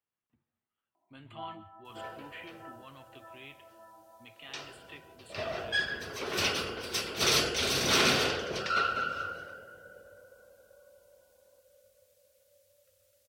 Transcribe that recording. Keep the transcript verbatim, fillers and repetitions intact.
Menthon was crucial to one of the great mechanistic discoveries in physics.